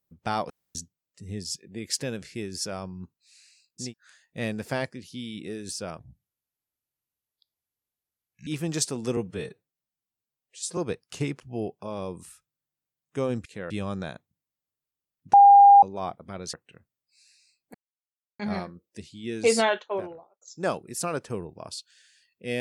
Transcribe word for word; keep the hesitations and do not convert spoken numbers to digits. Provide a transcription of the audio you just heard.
about his, his the extent of his um and the fact that he is uh, even just a little bit, just a little bit capable of going beyond that. A lot about his character. Mm-hmm. Um, that he is. He's not a total uh, loss. No, it's not a total loss.